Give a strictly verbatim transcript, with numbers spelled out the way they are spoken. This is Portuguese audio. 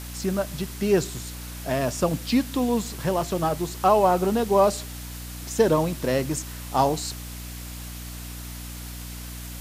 oficina de textos. É, são títulos relacionados ao agronegócio que serão entregues aos